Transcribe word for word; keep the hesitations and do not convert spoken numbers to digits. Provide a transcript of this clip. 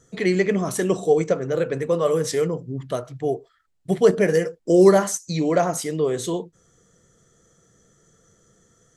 increíble que nos hacen los hobbies también de repente cuando algo en serio nos gusta, tipo, vos podés perder horas y horas haciendo eso